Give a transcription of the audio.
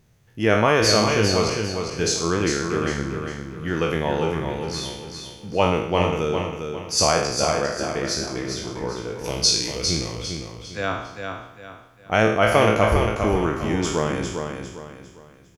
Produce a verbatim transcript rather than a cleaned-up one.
Yeah, my assumption was was this earlier during You're Living All Over Me. One one of the one of the sides of that record basically was recorded at Fun City, but who knows? Who knows? Yeah, yeah, yeah. I I found a couple of cool reviews, Ryan.